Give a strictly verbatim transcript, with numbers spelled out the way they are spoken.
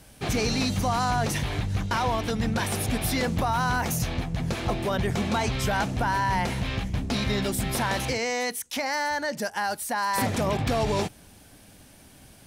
Daily vlogs, I want them in my subscription box. I wonder who might drop by, even though sometimes it's Canada outside. So don't go away.